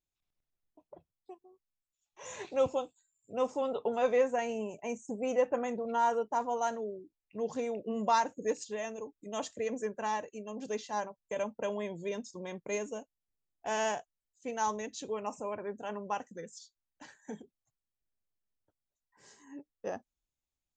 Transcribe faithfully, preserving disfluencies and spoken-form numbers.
No fundo, no fundo, uma vez em, em Sevilha, também do nada, estava lá no, no Rio um barco desse género e nós queríamos entrar e não nos deixaram, porque eram para um evento de uma empresa. Uh, finalmente chegou a nossa hora de entrar num barco desses. Yeah.